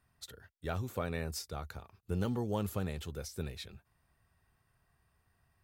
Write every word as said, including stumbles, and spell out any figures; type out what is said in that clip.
yahoo finance dot com, the number one financial destination.